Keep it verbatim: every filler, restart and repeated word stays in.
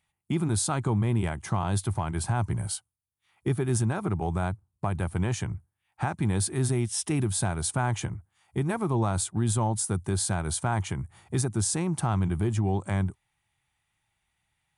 Even the psychomaniac tries to find his happiness. If it is inevitable that, by definition, happiness is a state of satisfaction, it nevertheless results that this satisfaction is at the same time individual and